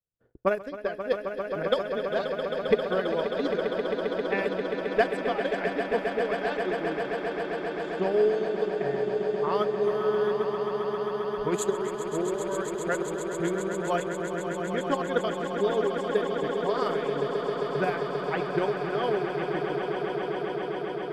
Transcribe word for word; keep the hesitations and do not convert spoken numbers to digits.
But I think that's it. And I don't think that hit very well either. And that's about it. I think before that it was Soul and Onward, Toy Story four, Incredibles two. Like, you're talking about slow and steady decline that I don't know if